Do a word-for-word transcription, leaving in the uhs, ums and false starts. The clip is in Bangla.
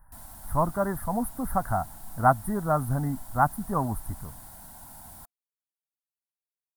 সরকারের সমস্ত শাখা রাজ্যের রাজধানী রাঁচিতে অবস্থিত।